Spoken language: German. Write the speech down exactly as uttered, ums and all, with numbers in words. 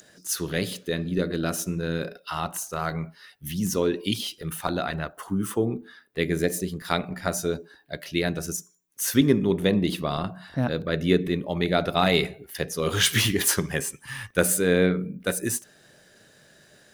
zu Recht der niedergelassene Arzt sagen, wie soll ich im Falle einer Prüfung der gesetzlichen Krankenkasse erklären, dass es zwingend notwendig war, ja. äh, bei dir den Omega drei Fettsäurespiegel zu messen. Das, äh, das ist